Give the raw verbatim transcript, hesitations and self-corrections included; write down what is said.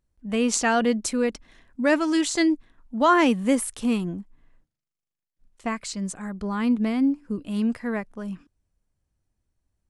They shouted to it, "Revolution, why this king?" Factions are blind men who aim correctly.